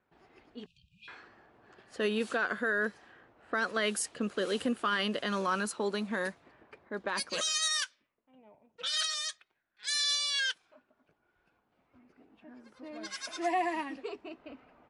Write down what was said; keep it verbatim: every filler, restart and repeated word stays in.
So you've got her front legs completely confined, and Alana's holding her her back leg. I know. I'm gonna try to put my sad.